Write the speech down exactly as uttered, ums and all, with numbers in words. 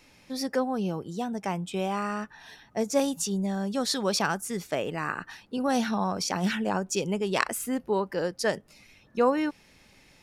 是不是跟我有一样的感觉啊？而这一集呢，又是我想要自肥啦，因为、哦、想要了解那个亚斯伯格症。由于